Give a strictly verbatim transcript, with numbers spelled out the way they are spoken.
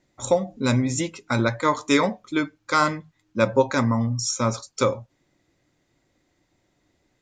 apprend la musique à l'accordéon Club Can La Boca Monserrato.